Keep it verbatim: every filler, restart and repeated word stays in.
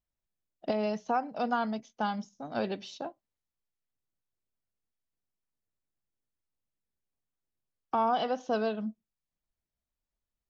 Ee, sen önermek ister misin öyle bir şey? Aa, evet, severim.